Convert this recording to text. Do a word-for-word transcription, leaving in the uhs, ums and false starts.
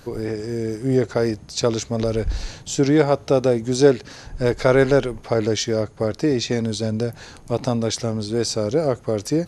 Üye kayıt çalışmaları sürüyor. Hatta da güzel kareler paylaşıyor AK Parti. Eşeğin üzerinde vatandaşlarımız vesaire AK Parti'ye